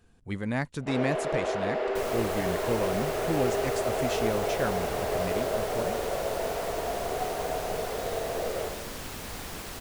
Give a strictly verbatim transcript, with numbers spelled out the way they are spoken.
We've enacted the Emancipation Act. Ulvir Nicolon, who was ex officio chairman of the committee, reported.